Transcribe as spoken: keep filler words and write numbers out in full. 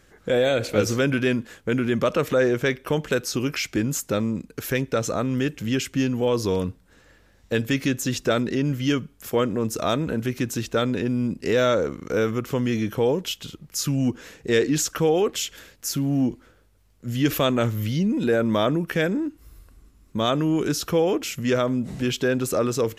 Ja, ja, ich weiß. Also wenn du den, wenn du den Butterfly-Effekt komplett zurückspinnst, dann fängt das an mit, wir spielen Warzone. Entwickelt sich dann in, wir freunden uns an, entwickelt sich dann in, er äh, wird von mir gecoacht, zu, er ist Coach, zu, wir fahren nach Wien, lernen Manu kennen, Manu ist Coach, wir haben, wir stellen das alles auf